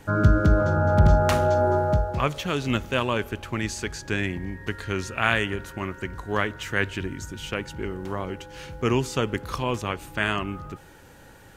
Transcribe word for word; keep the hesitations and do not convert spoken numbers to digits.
I've chosen Othello for twenty sixteen because A, it's one of the great tragedies that Shakespeare wrote, but also because I've found the